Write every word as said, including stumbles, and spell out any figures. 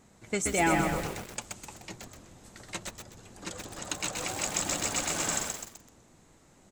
this down.